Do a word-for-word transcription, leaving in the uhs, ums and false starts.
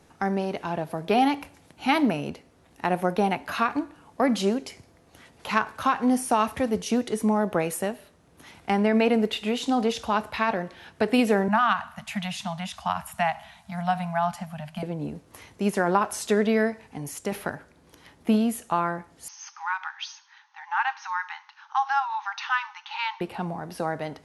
are made out of organic, handmade, out of organic cotton or jute. Cotton is softer, the jute is more abrasive, and they're made in the traditional dishcloth pattern, but these are not the traditional dishcloths that your loving relative would have given you. These are a lot sturdier and stiffer. These are scrubbers. They're not absorbent, although over time they can become more absorbent.